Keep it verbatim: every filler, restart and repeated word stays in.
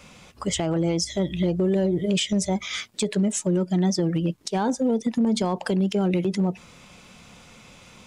कुछ रेगुलेशंस है जो तुम्हें फॉलो करना ज़रूरी है। क्या ज़रूरत है तुम्हें जॉब करने की, ऑलरेडी तुम